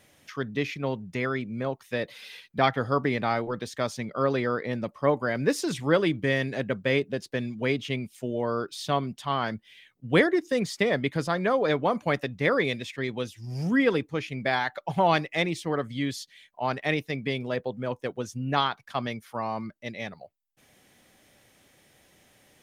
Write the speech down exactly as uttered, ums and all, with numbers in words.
traditional dairy milk that Doctor Herbie and I were discussing earlier in the program. This has really been a debate that's been waging for some time. Where do things stand? Because I know at one point the dairy industry was really pushing back on any sort of use on anything being labeled milk that was not coming from an animal.